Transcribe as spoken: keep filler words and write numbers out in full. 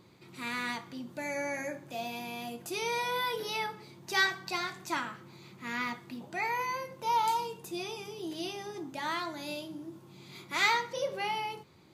Happy birthday to you, cha-cha-cha. Happy birthday to you, darling. Happy birthday.